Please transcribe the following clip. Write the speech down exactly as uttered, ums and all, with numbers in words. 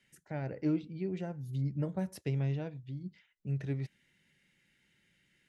Cara, eu, e eu já vi, não participei, mas já vi entrevistas